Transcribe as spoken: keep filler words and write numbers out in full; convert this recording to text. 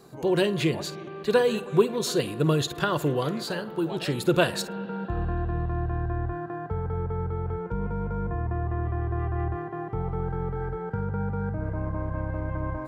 Ford engines. Today we will see the most powerful ones and we will choose the best.